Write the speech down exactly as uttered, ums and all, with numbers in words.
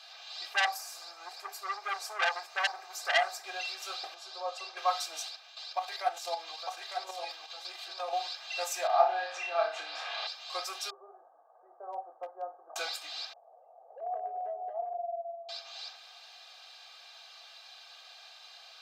Ich hab's, ich gib's nur ungern zu, aber ich glaube, du bist der Einzige, der dieser Situation gewachsen ist. Mach dir keine Sorgen, Lukas, ich kann Sorgen, Lukas. Ich bin darum, dass ihr alle in Sicherheit sind. Konzentriert dich darauf, das Fabian zu besänftigen.